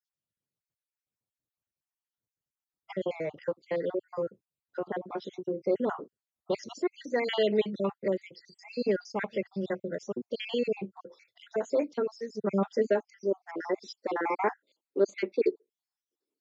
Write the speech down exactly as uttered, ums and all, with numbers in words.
É, eu quero eu não quero parte de Twitter, não. Mas se você quiser me dar um presentezinho, só que a gente já conversou um tempo, já aceitamos os nossos desafios, tá? Você que